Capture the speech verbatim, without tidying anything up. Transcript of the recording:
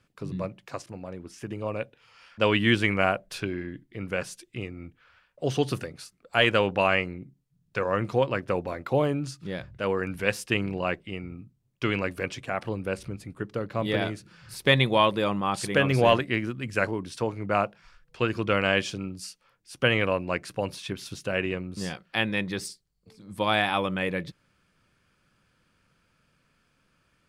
because mm. a bunch of customer money was sitting on it. They were using that to invest in all sorts of things. A, they were buying their own coin, like they were buying coins. Yeah. They were investing like in doing like venture capital investments in crypto companies. Yeah. Spending wildly on marketing. Spending obviously. wildly, exactly what we were just talking about. Political donations, spending it on like sponsorships for stadiums. Yeah. And then just via Alameda.